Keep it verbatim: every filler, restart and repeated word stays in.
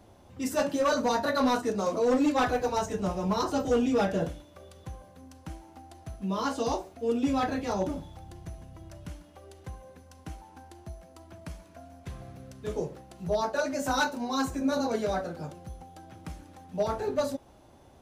इसका केवल वाटर का मास कितना होगा, ओनली वाटर का मास कितना होगा, mass of only water, mass of only water क्या होगा, देखो बॉटल के साथ मास कितना था भैया वाटर का, बॉटल प्लस